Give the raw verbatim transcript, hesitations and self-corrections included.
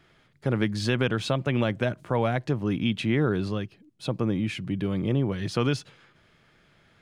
kind of exhibit or something like that proactively each year is like something that you should be doing anyway. So this